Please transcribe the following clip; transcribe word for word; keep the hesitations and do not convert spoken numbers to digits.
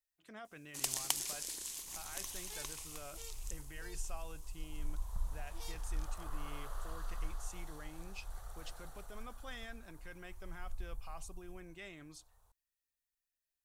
It can happen to anyone, but uh, I think that this is a, a very solid team that gets into the four to eight seed range, which could put them in the play-in and could make them have to possibly win games.